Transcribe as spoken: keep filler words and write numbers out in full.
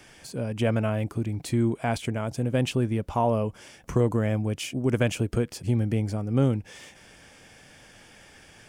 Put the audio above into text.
uh, Gemini, including two astronauts, and eventually the Apollo program, which would eventually put human beings on the moon.